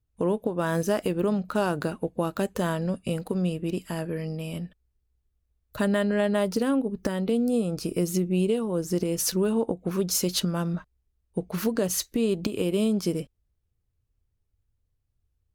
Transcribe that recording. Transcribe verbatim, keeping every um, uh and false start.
orw'okubanza ebiro mukaaga okwakataano enkumi ibiri abiri n'ena. Kananura nagira ngu butande nyingi ezibiireho zireesirweho okuvugisa ekimama, okuvuga sipiidi erengire